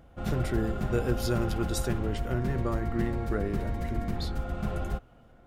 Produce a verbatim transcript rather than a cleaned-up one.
Country, the F zones were distinguished only by green braid and plumes.